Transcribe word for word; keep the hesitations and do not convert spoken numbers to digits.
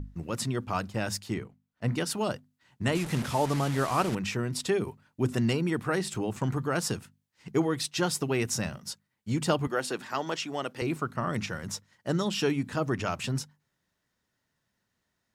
what's in your podcast queue. And guess what? Now you can call them on your auto insurance too with the Name Your Price tool from Progressive. It works just the way it sounds. You tell Progressive how much you want to pay for car insurance, and they'll show you coverage options